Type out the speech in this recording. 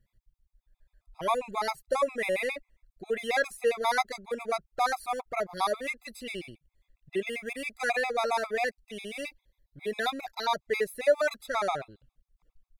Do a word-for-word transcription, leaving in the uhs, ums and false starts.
हम वास्तवमे कुरियर सेवाक गुणवत्तासँ प्रभावित छी। डिलीवरी करयवला व्यक्ति विनम्र आ पेशेवर छल।